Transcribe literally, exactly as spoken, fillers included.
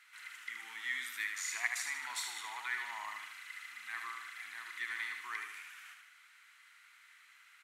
He will use the exact same muscles all day long, never, never give any a break.